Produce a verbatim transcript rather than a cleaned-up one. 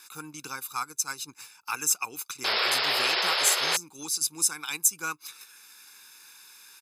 können die drei Fragezeichen alles aufklären. Also die Welt da ist riesengroß, es muss ein einziger